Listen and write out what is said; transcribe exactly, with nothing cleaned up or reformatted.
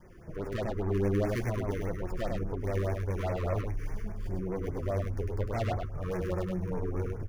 Rencana que voy de viaje, que me voy a buscar, me compraba de la hora, y luego que tocaba, que tocaba, a ver, ahora mismo